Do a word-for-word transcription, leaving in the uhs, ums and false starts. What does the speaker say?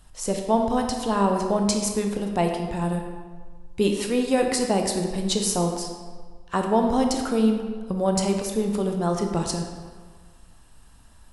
Sift one pint of flour with one teaspoonful of baking powder. Beat three yolks of eggs with a pinch of salt. Add one pint of cream and one tablespoonful of melted butter.